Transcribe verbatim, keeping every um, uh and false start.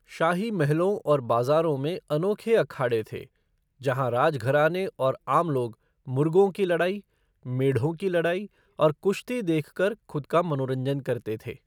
शाही महलों और बाज़ारों में अनोखे अखाड़े थे, जहाँ राजघराने और आम लोग मुर्गों की लड़ाई, मेढ़ों की लड़ाई और कुश्ती देखकर खुद का मनोरंजन करते थे।